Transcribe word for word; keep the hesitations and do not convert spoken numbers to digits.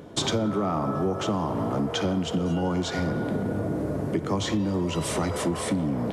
Turned round, walks on, and turns no more his head, because he knows a frightful fiend